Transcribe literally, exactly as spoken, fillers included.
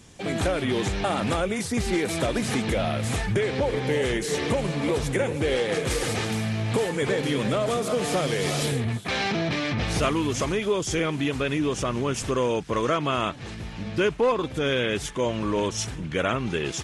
Comentarios, análisis y estadísticas. Deportes con los grandes. Con Edenio Navas González. Saludos amigos, sean bienvenidos a nuestro programa Deportes con los grandes.